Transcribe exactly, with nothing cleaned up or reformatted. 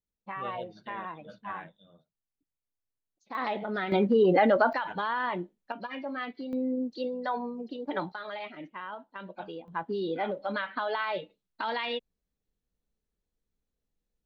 ใช่เพื่อให้มันได้ใช่ออกกำลังใช่กายเออใช่ประมาณนั้นพี่แล้วหนูก็กลัครับบบ้านกลับบ้านก็มากินกินนมกินขนมปังอะไรอาหารเช้าตามปกติอะค่ะพี่ครับแล้วหนูก็มาเข้าไร่เข้าไร่